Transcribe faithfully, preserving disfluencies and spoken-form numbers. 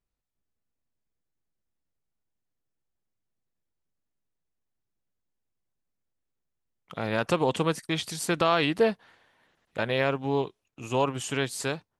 Yani, ya tabii otomatikleştirse daha iyi de, yani eğer bu zor bir süreçse